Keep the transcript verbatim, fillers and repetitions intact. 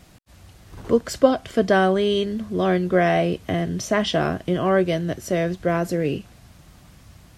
Bookspot for Darlene, Lauren Gray, and Sasha in Oregon that serves Brasserie.